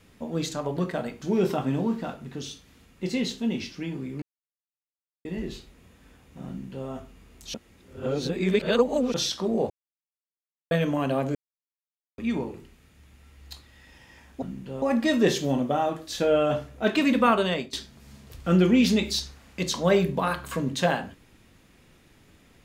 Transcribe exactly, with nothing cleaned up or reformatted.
at least have a look at it. It's worth having a look at because it is finished, really. It is. And uh, so, uh, so you get a score. Bear in mind, I've you will. And, uh, I'd give this one about. Uh, I'd give it about an eight, and the reason it's it's laid back from ten